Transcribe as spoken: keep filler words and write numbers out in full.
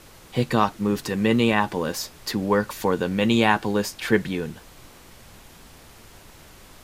Hickok moved to Minneapolis to work for the Minneapolis Tribune.